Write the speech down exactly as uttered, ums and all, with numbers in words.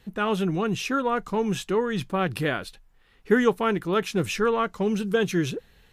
one thousand one Sherlock Holmes Stories podcast. Here you'll find a collection of Sherlock Holmes adventures